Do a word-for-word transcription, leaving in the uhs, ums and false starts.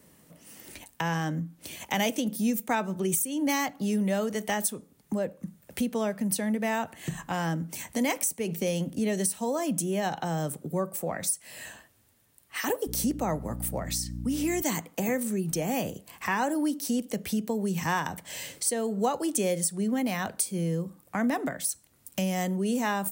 Um, and I think you've probably seen that. You know that that's what, what people are concerned about. Um, the next big thing, you know, this whole idea of workforce. How do we keep our workforce? We hear that every day. How do we keep the people we have? So what we did is we went out to our members, and we have